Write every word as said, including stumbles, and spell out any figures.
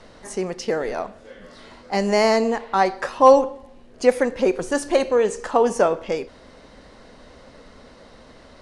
material. And then I coat different papers. This paper is Kozo paper.